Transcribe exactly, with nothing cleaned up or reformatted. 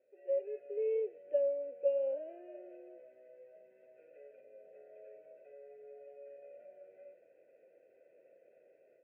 Baby, please don't go.